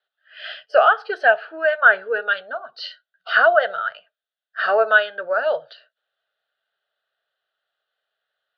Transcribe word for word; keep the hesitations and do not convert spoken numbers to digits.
So ask yourself, who am I? Who am I not? How am I? How am I in the world?